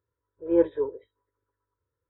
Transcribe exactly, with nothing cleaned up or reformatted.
weer zo.